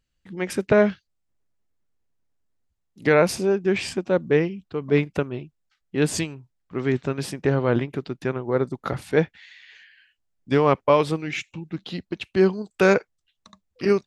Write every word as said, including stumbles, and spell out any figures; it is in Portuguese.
Como é que você tá? Graças a Deus que você tá bem, tô bem também. E assim, aproveitando esse intervalinho que eu tô tendo agora do café, dei uma pausa no estudo aqui pra te perguntar. Eu